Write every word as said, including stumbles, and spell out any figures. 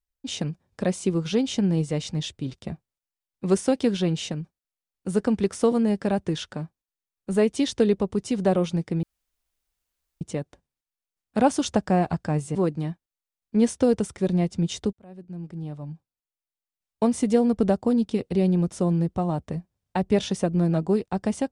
женщин, красивых женщин на изящной шпильке. Высоких женщин. Закомплексованная коротышка. Зайти, что ли, по пути в дорожный комитет. Раз уж такая оказия сегодня, не стоит осквернять мечту праведным гневом. Он сидел на подоконнике реанимационной палаты, опершись одной ногой о косяк